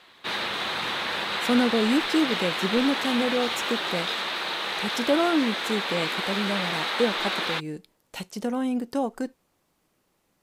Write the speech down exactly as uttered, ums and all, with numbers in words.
その後 YouTube で自分のチャンネルを作ってタッチドローイングについて語りながら絵を描くというタッチドローイングトーク